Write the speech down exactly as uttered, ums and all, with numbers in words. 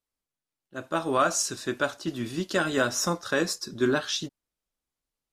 La paroisse fait partie du vicariat centre-est de l'archidiocèse.